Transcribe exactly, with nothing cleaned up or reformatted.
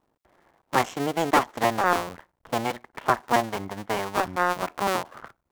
Well i mi fynd adre nawr, cyn i'r rhaglen fynd yn fyw am o'r gloch.